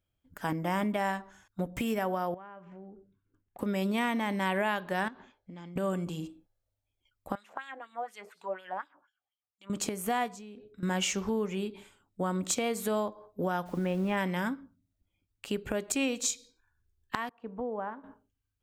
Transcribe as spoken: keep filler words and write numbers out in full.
kandanda, mpira wa wavu, kumenyana na raga na ndondi. Kwa mfano, Moses Golola ni mchezaji mashuhuri wa mchezo wa kumenyana. Kiprotich Akibua